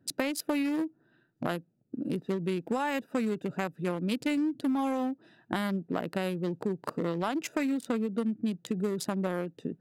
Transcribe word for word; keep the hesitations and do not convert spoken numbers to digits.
space for you, like it will be quiet for you to have your meeting tomorrow, and like I will cook uh, lunch for you, so you don't need to go somewhere to